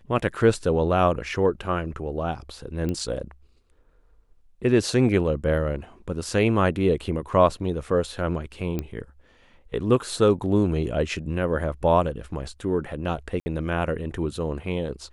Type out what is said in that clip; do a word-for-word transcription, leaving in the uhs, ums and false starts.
Monte Cristo allowed a short time to elapse, and then said, "It is singular, Baron, but the same idea came across me the first time I came here. It looks so gloomy I should never have bought it if my steward had not taken the matter into his own hands